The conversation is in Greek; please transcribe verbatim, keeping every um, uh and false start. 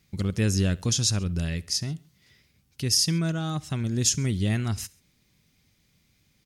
Δημοκρατίας διακόσια σαράντα έξι και σήμερα θα μιλήσουμε για ένα